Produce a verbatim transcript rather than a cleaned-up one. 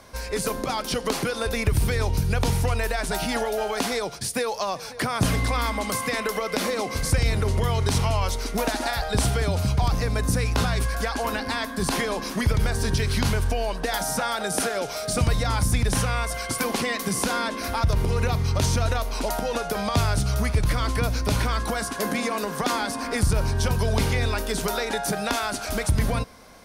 is about your ability to feel. Never fronted as a hero or a heel. Still a constant climb, I'm a stander of the hill. Saying the world is ours, with an atlas feel. Art imitate life, y'all on the actor's guild. We the message in human form, that's sign and seal. Some of y'all see the signs, still can't decide. Either put up or shut up or pull a demise. We can conquer the conquest and be on the rise. It's a jungle we in like it's related to Nas. Makes me wonder